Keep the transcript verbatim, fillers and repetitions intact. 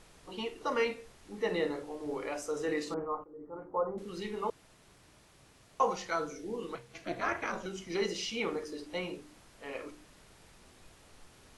porque também entender, né, como essas eleições norte-americanas podem, inclusive, não novos casos de uso, mas pegar casos de uso que já existiam, né, que vocês têm é,